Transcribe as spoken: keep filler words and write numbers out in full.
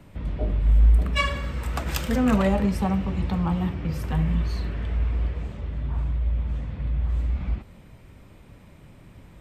Pero me voy a rizar un poquito más las pestañas.